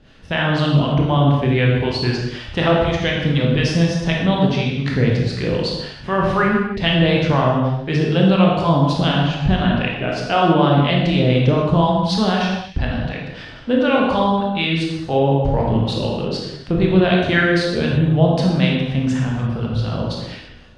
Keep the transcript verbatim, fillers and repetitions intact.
thousand on-demand video courses to help you strengthen your business, technology, and creative skills. For a free ten-day trial, visit lynda.com slash penaddict. That's L-Y-N-D-A dot com slash penaddict. lynda dot com is for problem solvers, for people that are curious and who want to make things happen for themselves.